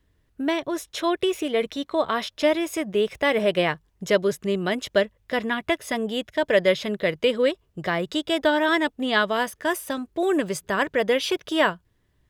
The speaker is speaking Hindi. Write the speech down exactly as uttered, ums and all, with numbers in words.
मैं उस छोटी सी लड़की को आश्चर्य से देखता रह गया जब उसने मंच पर कर्नाटक संगीत का प्रदर्शन करते हुए गायकी के दौरान अपनी आवाज़ का संपूर्ण विस्तार प्रदर्शित किया।